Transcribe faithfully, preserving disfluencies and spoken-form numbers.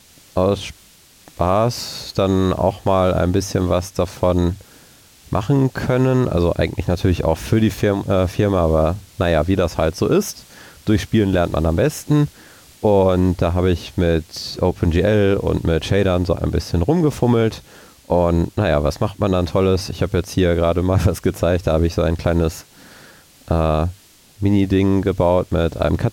aus Spaß dann auch mal ein bisschen was davon machen können. Also eigentlich natürlich auch für die Firma, äh, Firma, aber naja, wie das halt so ist. Durch Spielen lernt man am besten. Und da habe ich mit OpenGL und mit Shadern so ein bisschen rumgefummelt. Und naja, was macht man dann Tolles? Ich habe jetzt hier gerade mal was gezeigt. Da habe ich so ein kleines äh, Mini-Ding gebaut mit einem